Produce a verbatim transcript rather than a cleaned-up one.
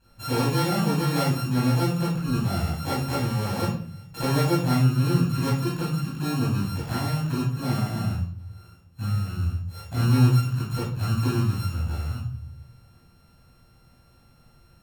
모두가 모두가 있으면 꼼꼼합니다. 꼼꼼해요. 전라도 방송이 그렇게 꼼꼼히 모르겠어. 아, 그렇구나. 음, 안녕, 직접 방송을